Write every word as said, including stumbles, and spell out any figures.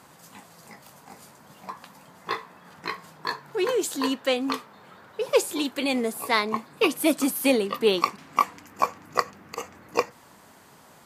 Were you sleeping? Were you sleeping in the sun? You're such a silly pig.